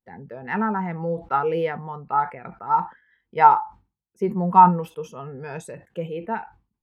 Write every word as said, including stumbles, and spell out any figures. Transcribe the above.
käytäntöön. Älä lähde muuttaa liian montaa kertaa. Ja sitten mun kannustus on myös, että kehitä